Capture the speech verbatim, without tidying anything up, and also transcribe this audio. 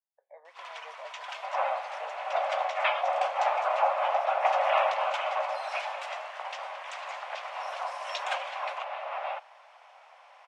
originated as an